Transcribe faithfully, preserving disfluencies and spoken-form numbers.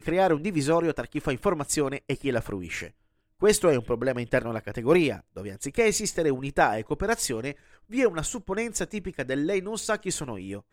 creare un divisorio tra chi fa informazione e chi la fruisce. Questo è un problema interno alla categoria, dove anziché esistere unità e cooperazione, vi è una supponenza tipica del lei non sa chi sono io,